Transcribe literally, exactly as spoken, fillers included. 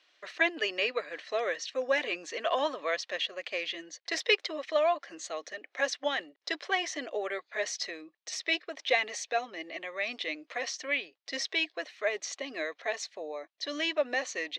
a friendly neighborhood florist for weddings and all of our special occasions. To speak to a floral consultant, press one. To place an order, press two. To speak with Janice Spellman in arranging, press three. To speak with Fred Stinger, press four. To leave a message